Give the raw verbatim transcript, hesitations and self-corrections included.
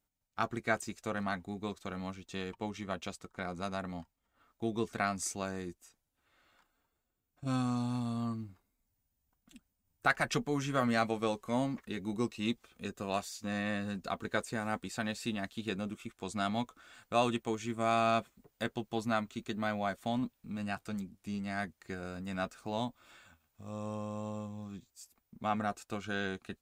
aplikácií, ktoré má Google, ktoré môžete používať častokrát zadarmo. Google Translate. Um, taká, čo používam ja vo veľkom, je Google Keep. Je to vlastne aplikácia na písanie si nejakých jednoduchých poznámok. Veľa ľudí používa Apple poznámky, keď majú iPhone. Mňa to nikdy nejak nenadchlo. Uh, mám rád to, že keď